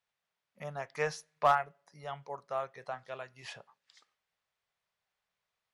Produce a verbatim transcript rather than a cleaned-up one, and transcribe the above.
En aquest part hi ha un portal que tanca la lliça.